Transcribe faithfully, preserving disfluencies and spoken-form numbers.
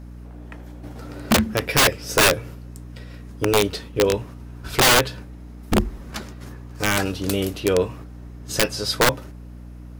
Okay, so you need your fluid and you need your sensor swab.